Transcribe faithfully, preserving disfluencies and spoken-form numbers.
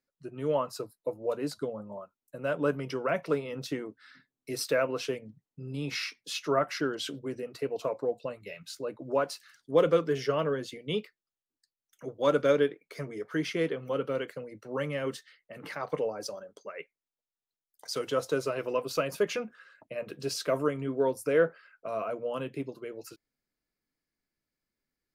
the nuance of, of what is going on. And that led me directly into establishing niche structures within tabletop role-playing games. Like what, what about this genre is unique? What about it can we appreciate? And what about it can we bring out and capitalize on in play? So just as I have a love of science fiction and discovering new worlds there, uh, I wanted people to be able to